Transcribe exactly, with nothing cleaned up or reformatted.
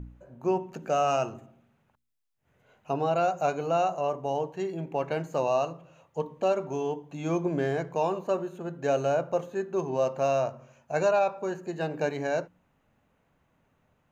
गुप्त काल। हमारा अगला और बहुत ही इम्पोर्टेंट सवाल, उत्तर गुप्त युग में कौन सा विश्वविद्यालय प्रसिद्ध हुआ था? अगर आपको इसकी जानकारी है